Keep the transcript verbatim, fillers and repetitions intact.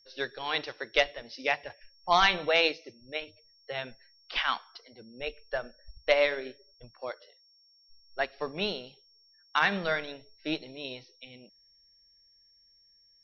Because you're going to forget them. So you have to find ways to make them count and to make them very important. Like for me, I'm learning Vietnamese in